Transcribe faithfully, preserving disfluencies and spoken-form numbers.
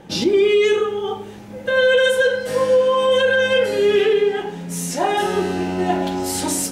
Giro delle